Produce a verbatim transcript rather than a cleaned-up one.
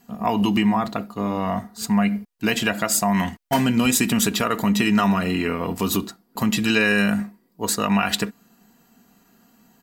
au dubii Marta că să mai plece de acasă sau nu. Oameni noi, să zicem, să ceară concedii n-am mai uh, văzut. Concediile o să mai aștept.